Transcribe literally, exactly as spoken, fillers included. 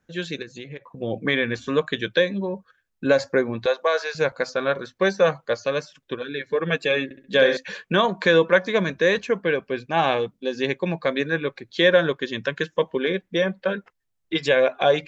Ellos y les dije como, miren, esto es lo que yo tengo, las preguntas bases, acá están las respuestas, acá está la estructura del informe, ya, ya es, no, quedó prácticamente hecho, pero pues nada, les dije como cambien lo que quieran, lo que sientan que es para pulir, bien, tal, y ya ahí